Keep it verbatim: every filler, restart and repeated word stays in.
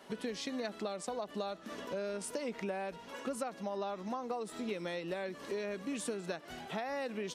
bütün şirniyyatlar, salatlar, e, steykler, kızartmalar, mangal üstü yeməklər, e, bir sözlə hər bir